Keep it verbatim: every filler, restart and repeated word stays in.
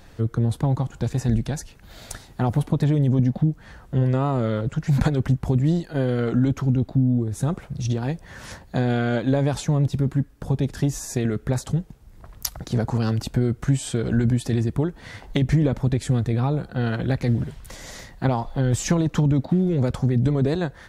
ne commence pas encore tout à fait celle du casque. Alors pour se protéger au niveau du cou, on a euh, toute une panoplie de produits, euh, le tour de cou simple, je dirais. Euh, la version un petit peu plus protectrice, c'est le plastron, qui va couvrir un petit peu plus le buste et les épaules. Et puis la protection intégrale, euh, la cagoule. Alors euh, sur les tours de cou, on va trouver deux modèles.